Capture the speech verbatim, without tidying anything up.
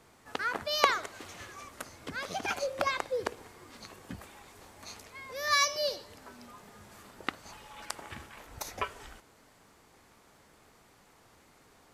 Api ya? Api tak tinggi api. Ini.